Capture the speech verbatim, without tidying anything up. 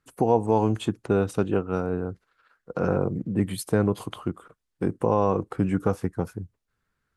pour avoir une petite, euh, c'est-à-dire euh, euh, déguster un autre truc et pas que du café café.